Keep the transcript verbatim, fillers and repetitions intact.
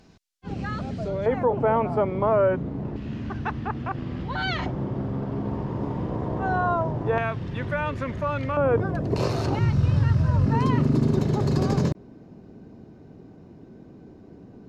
So April found some mud. What? Oh. Yeah, you found some fun mud. Yeah,